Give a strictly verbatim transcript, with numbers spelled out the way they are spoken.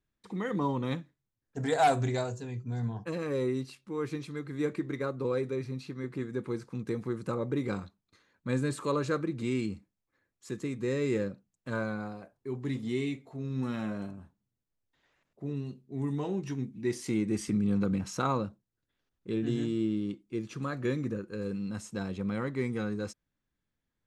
com meu irmão, né? Eu bri- Ah, eu brigava também com meu irmão. É, e tipo, a gente meio que via que brigar dói, daí a gente meio que depois, com o tempo, evitava brigar. Mas na escola já briguei. Pra você ter ideia, ah, eu briguei com, ah, com o irmão de um, desse, desse menino da minha sala. Uhum. Ele, ele tinha uma gangue da- eh, na cidade, a maior gangue ali da cidade.